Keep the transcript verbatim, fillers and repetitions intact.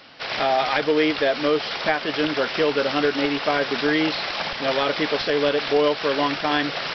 Uh, I believe that most pathogens are killed at one hundred eighty-five degrees. You know, a lot of people say let it boil for a long time.